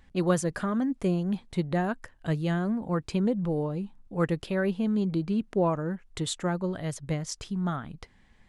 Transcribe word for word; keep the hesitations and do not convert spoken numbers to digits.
It was a common thing to duck a young or timid boy, or to carry him into deep water to struggle as best he might.